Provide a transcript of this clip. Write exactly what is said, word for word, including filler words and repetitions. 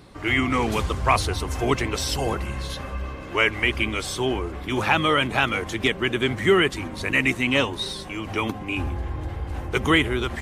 Do you know what the process of forging a sword is? When making a sword, you hammer and hammer to get rid of impurities and anything else you don't need. The greater the